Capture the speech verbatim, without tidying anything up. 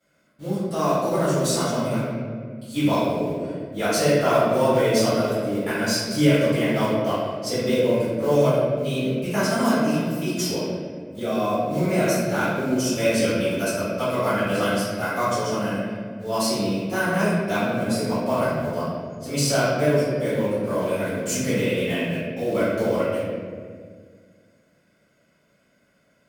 Mutta kokonaisuudessaan se on ihan kiva puu. Ja se, että Huawei saatettiin N S-kiertotien kautta sen B kolmekymmentä Pro, niin pitää sanoa, että ihan fiksua. Ja mun mielestä tää uusi versio niin tästä takakannen designista, tää kaksiosainen lasi, niin tää näyttää mun mielestä ihan paremmalta. Se missä perus B kolmekymmentä Pro oli ihan psykedeellinen overboard